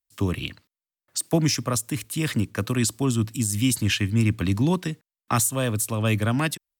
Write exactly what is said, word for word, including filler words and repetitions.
истории. С помощью простых техник, которые используют известнейшие в мире полиглоты, осваивать слова и грамматику